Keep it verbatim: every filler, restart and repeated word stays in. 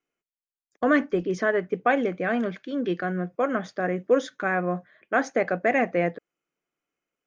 Ometigi saadeti paljad ja ainult kingi kandvad pornostaarid purskkaevu lastega perede ja